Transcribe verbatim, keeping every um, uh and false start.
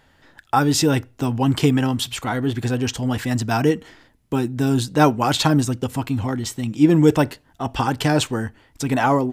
obviously like the one K minimum subscribers because I just told my fans about it. But those that watch time is like the fucking hardest thing. Even with like a podcast where it's like an hour